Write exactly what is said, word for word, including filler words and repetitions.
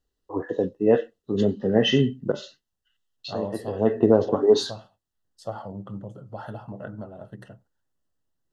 والحتت ديت طول ما انت ماشي بس. اي اه حته صح. هناك كده كويس. صح. صح، وممكن برضه البحر الأحمر أجمل على فكرة.